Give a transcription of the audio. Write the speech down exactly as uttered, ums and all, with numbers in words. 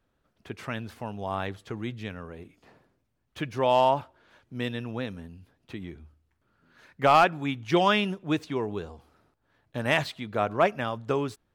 to transform lives, to regenerate, to draw men and women to you. God, we join with your will and ask you, God, right now, those